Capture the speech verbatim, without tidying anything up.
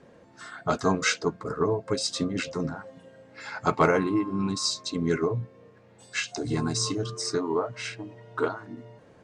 О том, что пропасть между нами, о параллельности миров, что я на сердце вашем камень